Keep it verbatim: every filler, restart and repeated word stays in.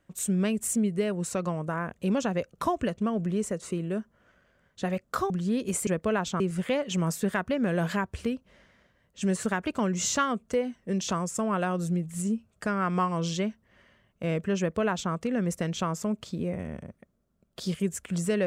Tu m'intimidais au secondaire. Et moi, j'avais complètement oublié cette fille-là. J'avais oublié, et si je ne vais pas la chanter. C'est vrai, je m'en suis rappelé, me le rappeler. Je me suis rappelé qu'on lui chantait une chanson à l'heure du midi quand elle mangeait. Euh, puis là, je ne vais pas la chanter, là, mais c'était une chanson qui, euh, qui ridiculisait le